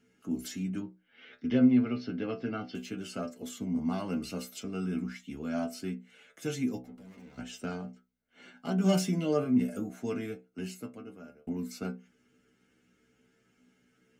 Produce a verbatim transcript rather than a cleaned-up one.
třídu, kde mě v roce devatenáct set šedesát osm málem zastřelili ruští vojáci, kteří okupovali náš stát, a dohasínala ve mně euforie listopadové revoluce